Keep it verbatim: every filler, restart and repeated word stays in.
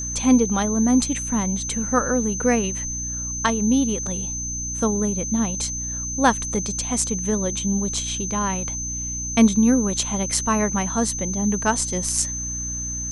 tended my lamented friend to her early grave, I immediately, though late at night, left the detested village in which she died, and near which had expired my husband and Augustus.